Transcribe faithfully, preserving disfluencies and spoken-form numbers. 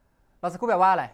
รอสักครู่แปลว่าอะไร